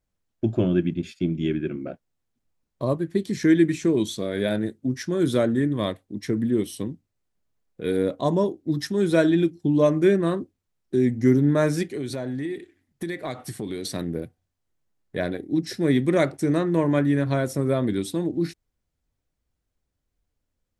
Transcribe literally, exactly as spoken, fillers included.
Bu konuda bilinçliyim diyebilirim ben. Abi peki şöyle bir şey olsa yani uçma özelliğin var, uçabiliyorsun. Ee, ama uçma özelliğini kullandığın an e, görünmezlik özelliği direkt aktif oluyor sende. Yani uçmayı bıraktığın an normal yine hayatına devam ediyorsun ama